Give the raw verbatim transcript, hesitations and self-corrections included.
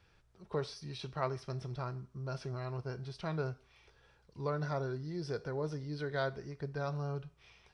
Of course, you should probably spend some time messing around with it and just trying to learn how to use it. There was a user guide that you could download